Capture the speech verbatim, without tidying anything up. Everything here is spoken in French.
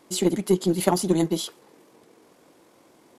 Messieurs les députés, qui nous différencient de l'U M P.